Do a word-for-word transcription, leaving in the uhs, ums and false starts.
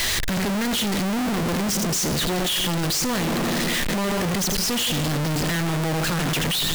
I can mention innumerable instances which, on the site, mark the disposition of these animal characters.